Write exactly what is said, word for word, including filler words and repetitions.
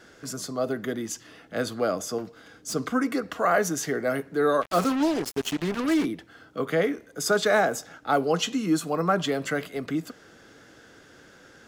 and some other goodies as well. So some pretty good prizes here. Now, there are other rules that you need to read, okay? Such as, I want you to use one of my JamTrack M P three.